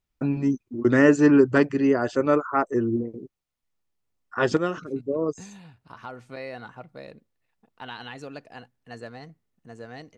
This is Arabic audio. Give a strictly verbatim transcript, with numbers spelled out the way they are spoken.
اني ونازل بجري عشان الحق ال... عشان الحق الباص. حرفيا حرفيا. انا انا عايز اقول لك، انا انا زمان انا زمان